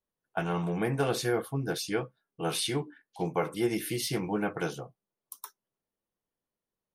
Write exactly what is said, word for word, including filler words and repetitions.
En el moment de la seva fundació, l'arxiu compartia edifici amb una presó.